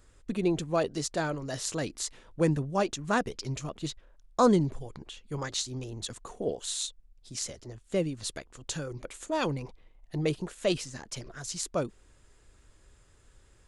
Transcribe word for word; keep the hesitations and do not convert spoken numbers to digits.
beginning to write this down on their slates, when the White Rabbit interrupted. "Unimportant, Your Majesty means, of course," he said in a very respectful tone, but frowning and making faces at him as he spoke.